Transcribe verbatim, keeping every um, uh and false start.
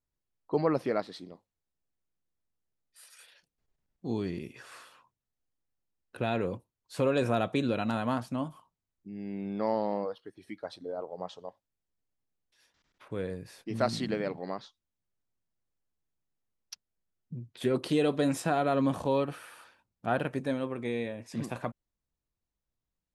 ¿Cómo lo hacía el asesino? Uy, claro. Solo les da la píldora, nada más, ¿no? No especifica si le da algo más o no. Pues Quizás sí le dé mm, algo más. yo quiero pensar a lo mejor... A ver, repítemelo porque se me está escapando.